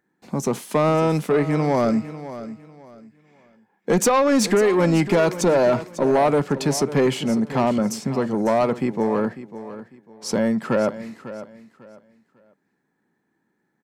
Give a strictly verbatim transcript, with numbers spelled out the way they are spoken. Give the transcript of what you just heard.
That's a fun freaking one. It's always great when you got uh, a lot of participation in the comments. Seems like a lot of people were saying crap.